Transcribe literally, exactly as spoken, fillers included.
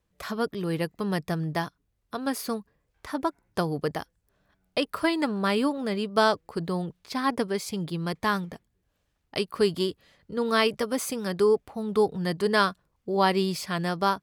ꯊꯕꯛ ꯂꯣꯏꯔꯛꯄ ꯃꯇꯝꯗ ꯑꯃꯁꯨꯡ ꯊꯕꯛ ꯇꯧꯕꯗ ꯑꯩꯈꯣꯏꯅ ꯃꯥꯌꯣꯛꯅꯔꯤꯕ ꯈꯨꯗꯣꯡꯆꯥꯗꯕꯁꯤꯡꯒꯤ ꯃꯇꯥꯡꯗ ꯑꯩꯈꯣꯏꯒꯤ ꯅꯨꯡꯉꯥꯏꯇꯕꯁꯤꯡ ꯑꯗꯨ ꯐꯣꯡꯗꯣꯛꯅꯗꯨꯅ ꯋꯥꯔꯤ ꯁꯥꯅꯕ꯫